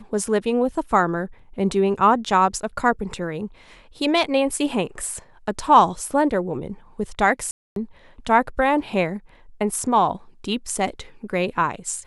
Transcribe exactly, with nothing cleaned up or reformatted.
was living with a farmer and doing odd jobs of carpentering, he met Nancy Hanks, a tall, slender woman with dark skin, dark brown hair, and small, deep-set gray eyes.